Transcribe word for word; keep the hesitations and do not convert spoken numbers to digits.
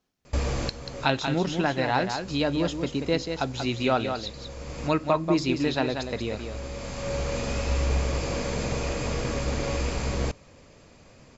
Als murs laterals hi ha dues petites absidioles, molt poc visibles a l'exterior.